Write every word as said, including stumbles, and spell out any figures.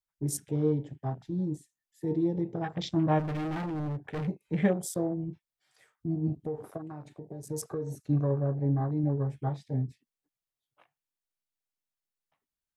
o skate, o patins, seria ali pela questão da adrenalina, porque eu sou um, um pouco fanático por essas coisas que envolvem adrenalina, eu gosto bastante.